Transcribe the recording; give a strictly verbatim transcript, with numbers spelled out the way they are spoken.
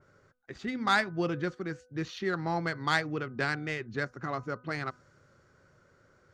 She might would have just for this this sheer moment might would have done that just to call herself playing a